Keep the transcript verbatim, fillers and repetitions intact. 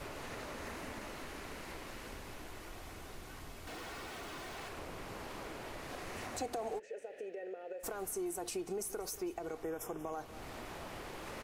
Přitom už za týden má ve Francii začít mistrovství Evropy ve fotbale.